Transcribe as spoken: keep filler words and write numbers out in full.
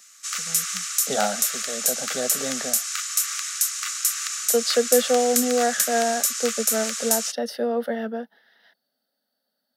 te denken. Ja, ik zit de hele tijd aan Claire te denken. Dat is ook best wel een heel erg uh, topic waar we het de laatste tijd veel over hebben.